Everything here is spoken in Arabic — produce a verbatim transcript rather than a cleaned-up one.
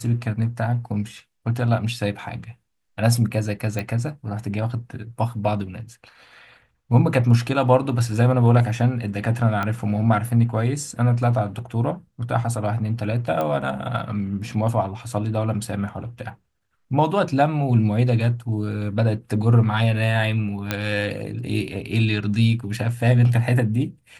سيب الكارنيه بتاعك وامشي. قلت له لا مش سايب حاجه، انا اسمي كذا كذا كذا، ورحت جاي واخد باخد بعض ونازل. المهم كانت مشكله برضو، بس زي ما انا بقولك عشان الدكاتره انا عارفهم وهم عارفيني كويس، انا طلعت على الدكتوره قلت لها حصل واحد اتنين تلاته وانا مش موافق على اللي حصل لي ده ولا مسامح ولا بتاع. الموضوع اتلم والمعيده جت وبدات تجر معايا ناعم وايه ايه اللي يرضيك ومش عارف، فاهم انت الحتت دي.